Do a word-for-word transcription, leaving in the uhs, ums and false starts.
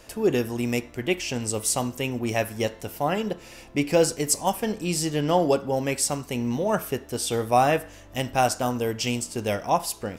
intuitively make predictions of something we have yet to find, because it's often easy to know what will make something more fit to survive and pass down their genes to their offspring.